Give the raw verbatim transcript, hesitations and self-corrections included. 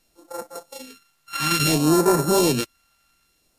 I have never heard